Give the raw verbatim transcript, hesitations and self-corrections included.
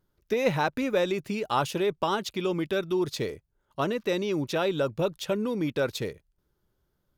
તે હેપ્પી વેલીથી આશરે પાંચ કિલોમીટર દૂર છે અને તેની ઊંચાઈ લગભગ છન્નું મીટર છે.